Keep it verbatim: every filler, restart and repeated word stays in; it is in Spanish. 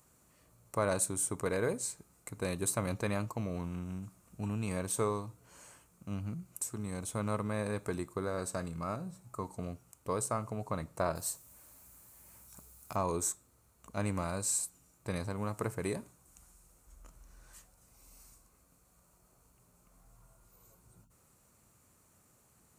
para sus superhéroes, que ellos también tenían como un, un universo, uh-huh, su universo enorme de películas animadas, como, como todas estaban como conectadas. ¿A vos animadas tenías alguna preferida?